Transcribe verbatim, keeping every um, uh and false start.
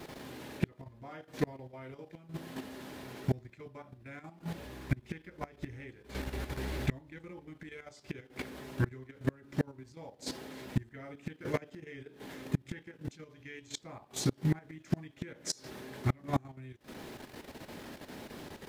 Get up on the bike, throttle wide open, hold the kill button down, and kick it like you hate it. Don't give it a loopy-ass kick, or you'll get very poor results. You've got to kick it like you hate it, and kick it until the gauge stops. It might be twenty kicks. I don't know how many